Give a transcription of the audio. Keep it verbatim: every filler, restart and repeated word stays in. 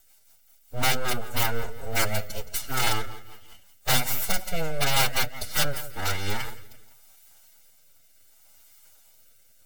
Many of them were at the time, and sitting near the campfire,